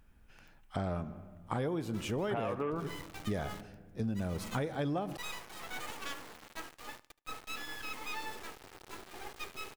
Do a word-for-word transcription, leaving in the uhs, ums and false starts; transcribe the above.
Um, I always enjoyed Powder. it. Yeah, in the nose. I, I loved